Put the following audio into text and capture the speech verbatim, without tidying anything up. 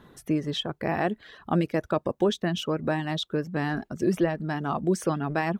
tíz is akár, amiket kap a postán sorbaállás közben, az üzletben, a buszon, a bárhol,